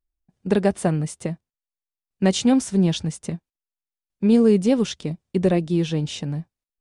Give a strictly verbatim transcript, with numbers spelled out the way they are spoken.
Драгоценности. Начнем с внешности. Милые девушки и дорогие женщины.